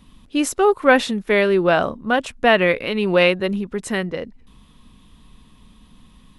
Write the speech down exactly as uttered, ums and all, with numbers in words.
He spoke Russian fairly well, much better anyway than he pretended.